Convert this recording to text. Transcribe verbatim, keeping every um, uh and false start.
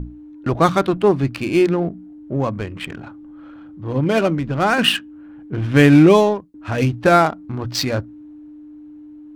לוקחת אותו וכאילו הוא הבן שלה. ואומר המדרש, ולא הייתה מוציאה